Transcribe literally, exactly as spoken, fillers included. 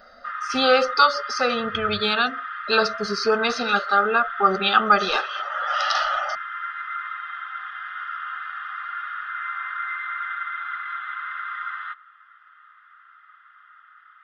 Si estos se incluyeran, las posiciones en la tabla podrían variar.